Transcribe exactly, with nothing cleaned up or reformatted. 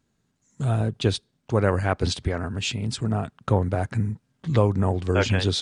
uh, just whatever happens to be on our machines. We're not going back and loading old versions okay.